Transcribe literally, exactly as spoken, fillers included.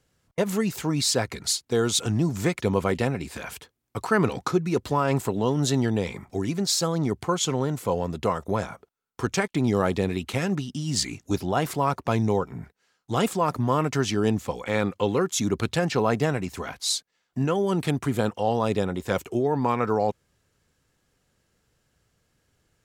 Every three seconds, there's a new victim of identity theft. A criminal could be applying for loans in your name or even selling your personal info on the dark web. Protecting your identity can be easy with LifeLock by Norton. LifeLock monitors your info and alerts you to potential identity threats. No one can prevent all identity theft or monitor all